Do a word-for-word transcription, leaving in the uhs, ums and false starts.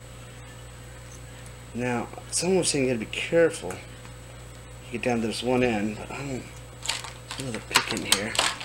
Now, someone was saying you gotta be careful. You get down to this one end, but I'm a little pick in here.